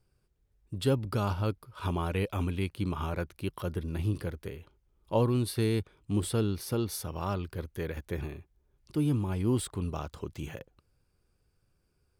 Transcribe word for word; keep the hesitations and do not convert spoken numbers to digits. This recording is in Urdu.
جب گاہک ہمارے عملے کی مہارت کی قدر نہیں کرتے اور ان سے مسلسل سوال کرتے رہتے ہیں تو یہ مایوس کن بات ہوتی ہے۔